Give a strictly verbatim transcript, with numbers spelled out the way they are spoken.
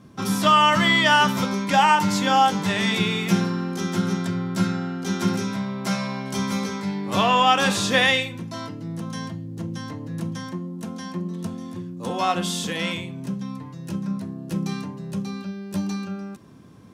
I'm sorry I forgot your name. Oh, what a shame. Oh, what a shame.